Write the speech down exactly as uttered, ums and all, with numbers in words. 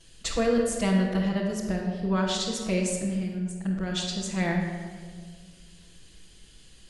Toilet stand at the head of his bed, he washed his face and hands and brushed his hair.